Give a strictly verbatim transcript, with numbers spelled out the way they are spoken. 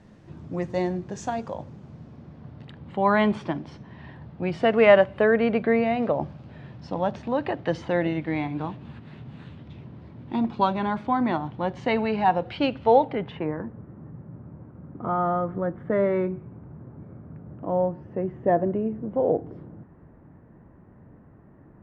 within the cycle. For instance, we said we had a thirty degree angle. So let's look at this thirty degree angle and plug in our formula. Let's say we have a peak voltage here of, let's say, oh, say seventy volts.